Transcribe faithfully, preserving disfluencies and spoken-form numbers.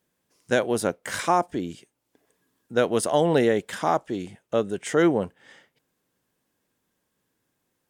that was a copy, that was only a copy of the true one.